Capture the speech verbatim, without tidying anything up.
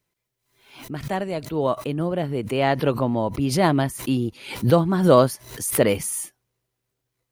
Más tarde actuó en obras de teatro como Pijamas y dos más dos, tres.